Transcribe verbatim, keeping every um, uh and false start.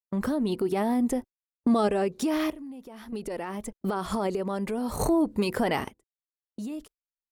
آنها میگویند ما را گرم نگه می‌دارد و حالمان را خوب می‌کند. یک